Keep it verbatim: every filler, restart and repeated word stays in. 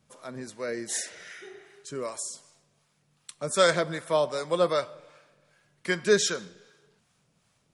and his ways to us. And so, Heavenly Father, in whatever condition